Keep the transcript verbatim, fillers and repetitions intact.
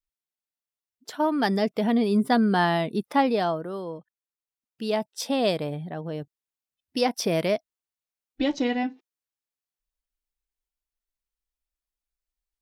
처음 만날 때 하는 인사말 이탈리아어로 piacere라고 해요. piacere. piacere.